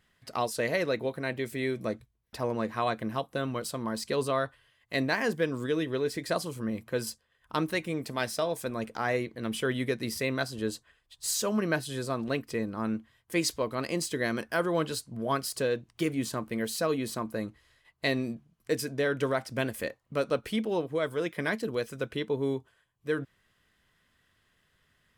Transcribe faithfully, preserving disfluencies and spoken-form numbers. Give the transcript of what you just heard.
I'll say, hey, like, what can I do for you? Like, tell them like how I can help them, what some of my skills are. And that has been really, really successful for me, because I'm thinking to myself, and like I, and I'm sure you get these same messages, so many messages on LinkedIn, on Facebook, on Instagram, and everyone just wants to give you something or sell you something, and it's their direct benefit. But the people who I've really connected with are the people who they're